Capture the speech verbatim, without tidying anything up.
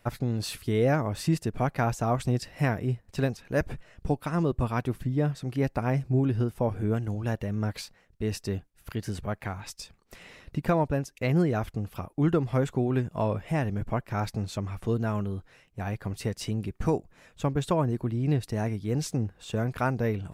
Aftenens fjerde og sidste podcast afsnit her i Talent Lab, programmet på Radio fire, som giver dig mulighed for at høre nogle af Danmarks bedste fritidspodcast. De kommer blandt andet i aften fra Uldum Højskole, og her er det med podcasten, som har fået navnet Jeg kom til at tænke på, som består af Nicoline Stærke Jensen, Søren Grandal